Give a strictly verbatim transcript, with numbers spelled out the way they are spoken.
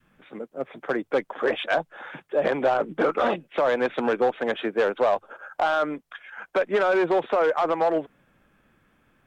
some, that's some pretty big pressure. And um, sorry, and there's some resourcing issues there as well. Um, but, you know, there's also other models